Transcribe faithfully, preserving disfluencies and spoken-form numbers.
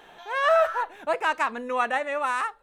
เฮ้ยกากามันนัวได้ไหมวะ